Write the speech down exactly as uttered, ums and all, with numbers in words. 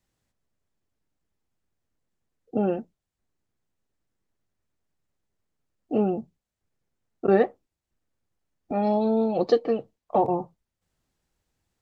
응, 응. 왜? 어, 어쨌든, 어어.